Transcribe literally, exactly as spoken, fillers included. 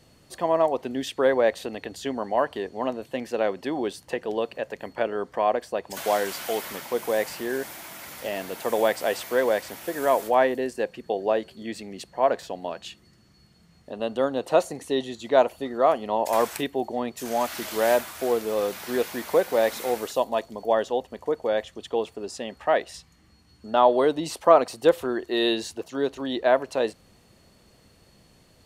Coming out with the new spray wax in the consumer market, one of the things that I would do was take a look at the competitor products like Meguiar's Ultimate Quick Wax here and the Turtle Wax Ice Spray Wax and figure out why it is that people like using these products so much. And then during the testing stages, you got to figure out, you know, are people going to want to grab for the three oh three Quick Wax over something like Meguiar's Ultimate Quick Wax, which goes for the same price. Now, where these products differ is the three oh three advertised